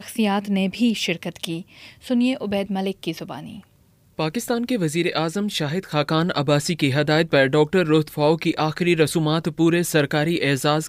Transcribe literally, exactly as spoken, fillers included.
शख्सियात ने भी शिरकत की। सुनिए उबैद मलिक की जुबानी। पाकिस्तान के वजीर आजम शाहिद खाकान अब्बासी की हदायत पर डॉक्टर रोहतफाओ की आखिरी रसूमात पूरे सरकारी एजाज